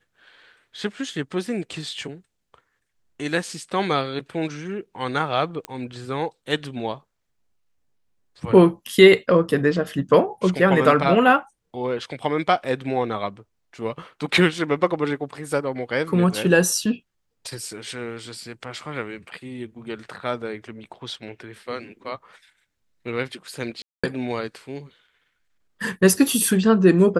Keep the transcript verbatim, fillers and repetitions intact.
Je sais plus, je lui ai posé une question et l'assistant m'a répondu en arabe en me disant aide-moi. Voilà. Ok, ok, déjà flippant. Je Ok, on comprends est dans même le bon pas. là. Ouais, je comprends même pas aide-moi en arabe. Tu vois. Donc euh, je sais même pas comment j'ai compris ça dans mon rêve, mais Comment tu bref. l'as su? C'est ça, Je, je sais pas, je crois que j'avais pris Google Trad avec le micro sur mon téléphone ou quoi. Mais bref, du coup, ça me dit aide-moi et tout. Mais est-ce que tu te souviens des mots?